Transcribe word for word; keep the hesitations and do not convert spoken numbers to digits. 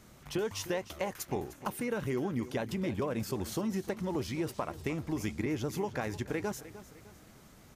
ChurchTech Expo. A feira reúne o que há de melhor em soluções e tecnologias para templos, igrejas, locais de pregação.